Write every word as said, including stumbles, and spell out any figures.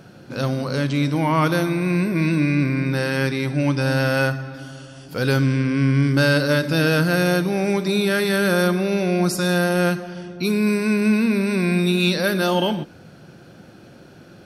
أو أجد على النار هدى فلما أتاها نودي يا موسى إني أنا رب